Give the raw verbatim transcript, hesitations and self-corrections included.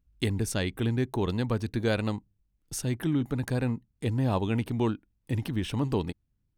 എന്റെ സൈക്കിളിന്റെ കുറഞ്ഞ ബജറ്റ് കാരണം സൈക്കിൾ വിൽപ്പനക്കാരൻ എന്നെ അവഗണിക്കുമ്പോൾ എനിക്ക് വിഷമം തോന്നി.